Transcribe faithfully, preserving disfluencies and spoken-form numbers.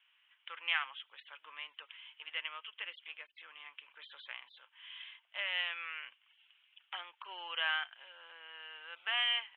torniamo su questo argomento e vi daremo tutte le spiegazioni anche in questo senso. Ehm, ancora, eh, beh,